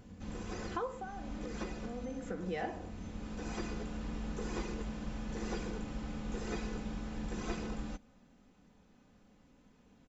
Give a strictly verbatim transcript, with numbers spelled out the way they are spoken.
How far is it moving from here?